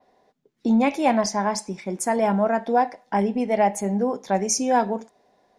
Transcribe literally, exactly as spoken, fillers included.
Iñaki Anasagasti jeltzale amorratuak adibideratzen du tradizioa gurtzen duen.